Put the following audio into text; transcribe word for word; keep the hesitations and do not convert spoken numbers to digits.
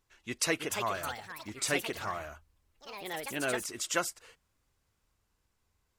You take, you it, take higher. it higher. You, you take, take it higher. higher. You know, it's, you know, it's, it's just...